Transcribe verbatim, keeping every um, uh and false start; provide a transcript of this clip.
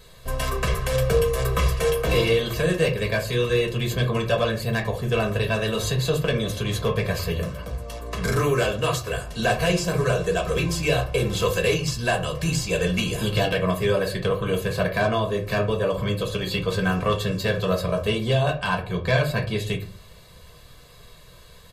El C D T E C de Caseo de Turisme Comunitat Valenciana ha acogido la entrega de los sextos premios Turiscope Castellón. Rural Nostra, la Caixa Rural de la provincia, ens ofereix la noticia del día. Y que han reconocido al escritor Julio César Cano, de Calvo de alojamientos turísticos en Anroch, en Cherto, la Serratella, a Arqueocars, aquí estoy